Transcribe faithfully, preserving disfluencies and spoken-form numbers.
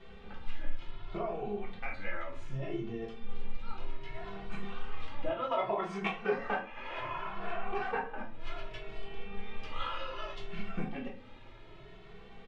Oh, touchdown. Yeah, you did. That other horse is good.